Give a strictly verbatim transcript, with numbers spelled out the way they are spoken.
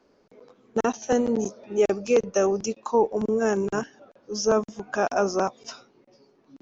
Nathan yabwiye Dawudi ko umwana uzavuka azapfa.